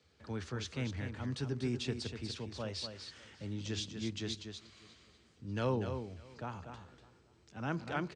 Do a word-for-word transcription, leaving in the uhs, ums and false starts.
When we first came here, come to the beach, it's a peaceful place, and you just, you just, just know God. And I'm, I'm